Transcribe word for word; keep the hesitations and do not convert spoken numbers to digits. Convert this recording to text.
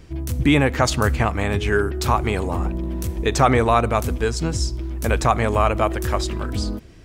Being a customer account manager taught me a lot. It taught me a lot about the business, and it taught me a lot about the customers.